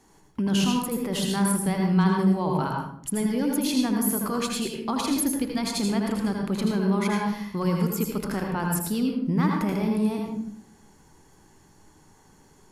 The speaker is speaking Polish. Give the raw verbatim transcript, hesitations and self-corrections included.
noszącej też nazwę Manyłowa, znajdującej się na wysokości osiemset piętnaście metrów nad poziomem morza w województwie podkarpackim na terenie